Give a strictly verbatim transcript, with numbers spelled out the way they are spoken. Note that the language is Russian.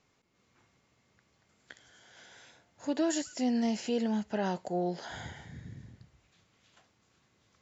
художественные фильмы про акул